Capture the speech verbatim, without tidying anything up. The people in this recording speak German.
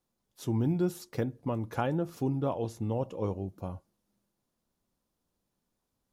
Zumindest kennt man keine Funde aus Nordeuropa.